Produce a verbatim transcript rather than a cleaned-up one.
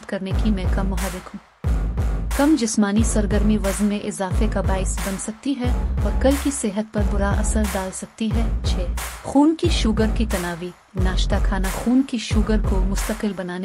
करने की मैं कम मुहर्रिक हूँ। कम जिस्मानी सरगर्मी वजन में इजाफे का बाइस बन सकती है और कल की सेहत पर बुरा असर डाल सकती है। छह खून की शुगर की तनावी। नाश्ता खाना खून की शुगर को मुस्तकिल बनाने